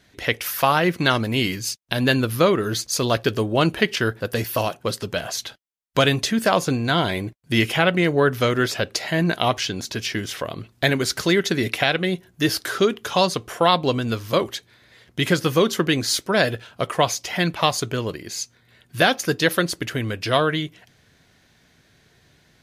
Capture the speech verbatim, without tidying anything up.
picked five nominees, and then the voters selected the one picture that they thought was the best. But in two thousand nine, the Academy Award voters had ten options to choose from, and it was clear to the Academy this could cause a problem in the vote, because the votes were being spread across ten possibilities. That's the difference between majority